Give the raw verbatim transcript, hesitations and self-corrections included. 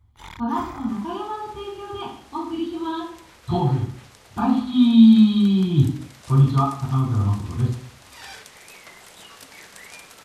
トラスコ中山の提供でお送りします。豆腐大好き。こんにちは、高野寺誠です。